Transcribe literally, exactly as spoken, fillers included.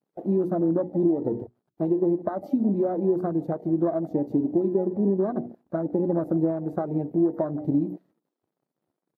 इहो सां ॿ पूरो अथव ऐं जेको हीउ पाछी हूंदी आहे इहो असांजो छा थी वेंदो आहे अंश अचे कोई बि अहिड़ो पूरो हूंदो आहे न तव्हांखे चङी तरह मां सम्झायां मिसाल हीअं टू अपॉन थ्री